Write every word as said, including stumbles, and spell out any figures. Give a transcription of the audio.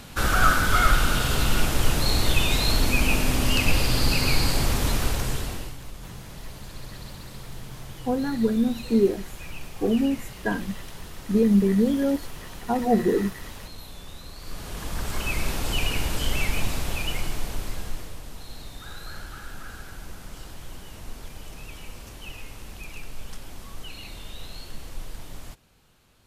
Hola, buenos días, ¿cómo están? Bienvenidos a Google.